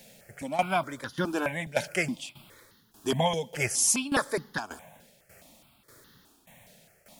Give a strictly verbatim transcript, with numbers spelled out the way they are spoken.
gestionar la aplicación de la ley Blas-Kench, de modo que sin afectar